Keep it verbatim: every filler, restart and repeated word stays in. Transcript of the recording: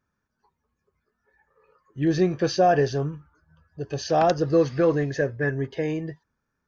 Using facadism, the facades of those buildings have been retained